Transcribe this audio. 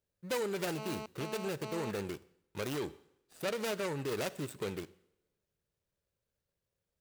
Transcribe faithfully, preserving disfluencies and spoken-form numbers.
The ఉన్నదానికి కృతజ్ఞతతో ఉండండి మరియు సరదాగా ఉండేలా చూసుకోండి.